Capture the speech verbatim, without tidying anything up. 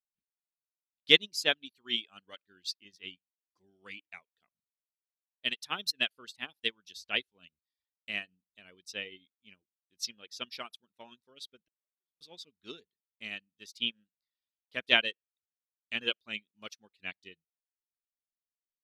Getting seventy-three on Rutgers is a great outcome. And at times in that first half, they were just stifling. And and I would say, you know, it seemed like some shots weren't falling for us, but it was also good. And this team kept at it, ended up playing much more connected.